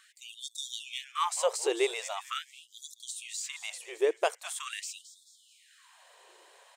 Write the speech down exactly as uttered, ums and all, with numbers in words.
ensorcelait les enfants et les suivait partout sur le site.